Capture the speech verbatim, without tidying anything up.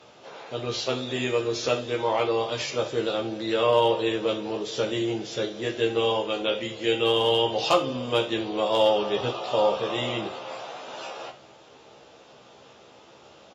ونصلي ونسلم على أشرف الأنبياء والمرسلين سيدنا ونبينا محمد وآله الطاهرين.